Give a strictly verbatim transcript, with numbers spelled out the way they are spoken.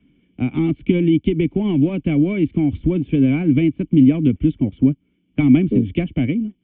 En ce que les Québécois envoient à Ottawa et ce qu'on reçoit du fédéral, vingt-sept milliards de plus qu'on reçoit. Quand même, c'est du cash pareil, là.